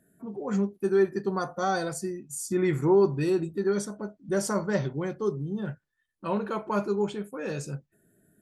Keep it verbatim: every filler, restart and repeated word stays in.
no conjunto, entendeu? Ele tentou matar, ela se, se livrou dele, entendeu? Essa, dessa vergonha todinha. A única parte que eu gostei foi essa.